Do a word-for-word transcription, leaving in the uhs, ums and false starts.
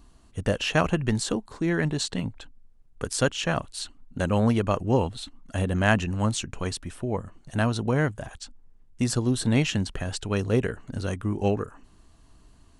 Yet that shout had been so clear and distinct. But such shouts, not only about wolves, I had imagined once or twice before, and I was aware of that. These hallucinations passed away later as I grew older.